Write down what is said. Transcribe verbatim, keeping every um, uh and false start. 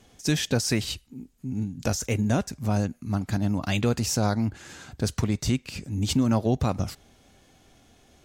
dass sich das ändert, weil man kann ja nur eindeutig sagen, dass Politik nicht nur in Europa, aber